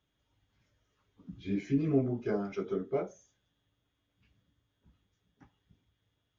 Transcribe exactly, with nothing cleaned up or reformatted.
J'ai fini mon bouquin, je te le passe ?